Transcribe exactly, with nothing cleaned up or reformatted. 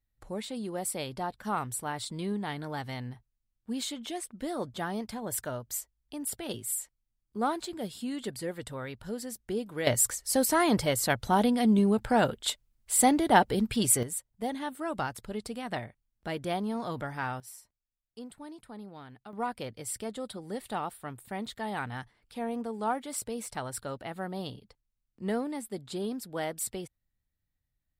PorscheUSA.com slash new 911. We should just build giant telescopes in space. Launching a huge observatory poses big risks, so scientists are plotting a new approach. Send it up in pieces, then have robots put it together. By Daniel Oberhaus. In twenty twenty-one, a rocket is scheduled to lift off from French Guiana, carrying the largest space telescope ever made. Known as the James Webb Space